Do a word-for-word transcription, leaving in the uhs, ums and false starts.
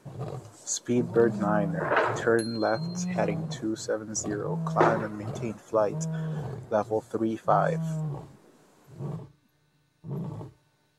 Speedbird Niner, turn left heading two seven zero, climb and maintain flight, level three five.